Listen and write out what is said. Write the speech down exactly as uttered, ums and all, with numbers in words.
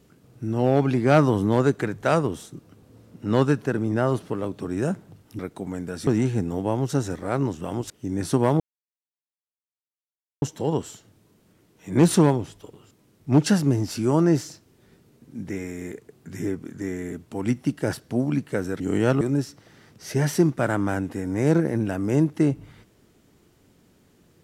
No obligados, no decretados, no determinados por la autoridad. Recomendación. Dije, no vamos a cerrarnos, vamos, y en eso vamos todos, en eso vamos todos. Muchas menciones de, de, de políticas públicas, de yo ya lo, se hacen para mantener en la mente